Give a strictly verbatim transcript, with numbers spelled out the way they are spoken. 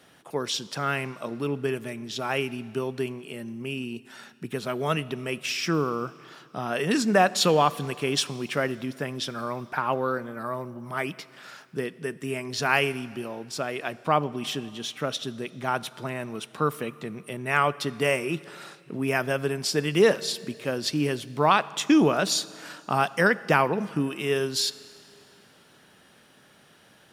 course of time, a little bit of anxiety building in me because I wanted to make sure, uh, and isn't that so often the case when we try to do things in our own power and in our own might, that, that the anxiety builds. I, I probably should have just trusted that God's plan was perfect, and, and now today we have evidence that it is, because he has brought to us uh, Eric Dowdle, who is